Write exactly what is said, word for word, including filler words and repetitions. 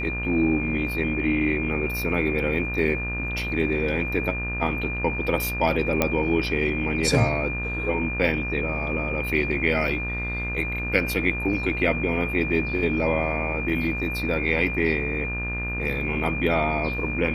e tu mi sembri una persona che veramente ci crede veramente tanto, proprio traspare dalla tua voce in Sì, maniera rompente la, la- la fede che hai e che- penso che comunque chi abbia una fede della- dell'intensità che hai te eh, non abbia problemi